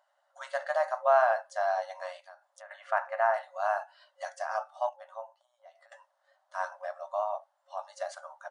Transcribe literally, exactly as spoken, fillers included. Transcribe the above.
คุยกันก็ได้ครับว่าจะยังไงครับจะรีฟันก็ได้หรือว่าอยากจะอัพห้องเป็นห้องที่ใหญ่ขึ้นทางโรงแรมเราก็พร้อมที่จะสนองครับ